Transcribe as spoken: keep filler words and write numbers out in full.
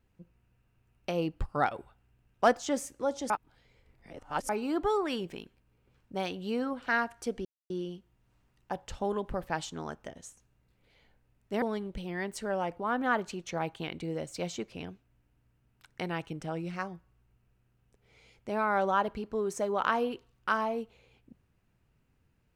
a pro. Let's just, let's just, are you believing that you have to be a total professional at this? There are parents who are like, well, I'm not a teacher, I can't do this. Yes, you can. And I can tell you how. There are a lot of people who say, well, I, I